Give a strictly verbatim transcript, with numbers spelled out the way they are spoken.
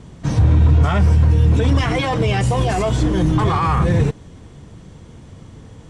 啊？对面还有美亚东亚老师的。啊哪？